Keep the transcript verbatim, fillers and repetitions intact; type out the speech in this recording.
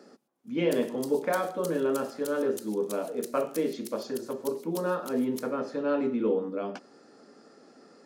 Viene convocato nella nazionale azzurra e partecipa senza fortuna agli internazionali di Londra.